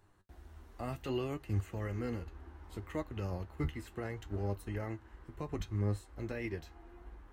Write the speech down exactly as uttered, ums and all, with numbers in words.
After lurking for a minute, the crocodile quickly sprang towards the young hippopotamus and ate it.